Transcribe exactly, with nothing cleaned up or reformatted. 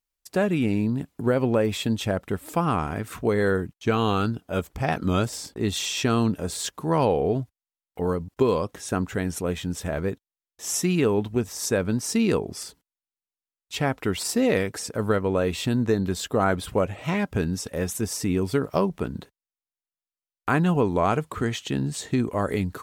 studying Revelation chapter five, where John of Patmos is shown a scroll, or a book, some translations have it, sealed with seven seals. Chapter six of Revelation then describes what happens as the seals are opened. I know a lot of Christians who are incredibly